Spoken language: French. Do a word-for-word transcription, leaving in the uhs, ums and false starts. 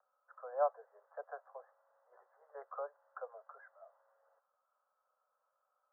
scolaires deviennent catastrophiques. Il vit l'école comme un cauchemar.